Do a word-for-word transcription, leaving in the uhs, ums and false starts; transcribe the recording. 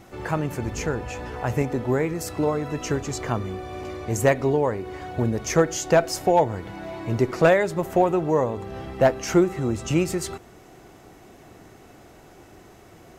coming for the church. I think the greatest glory of the church is coming, is that glory when the church steps forward and declares before the world that truth, who is Jesus Christ.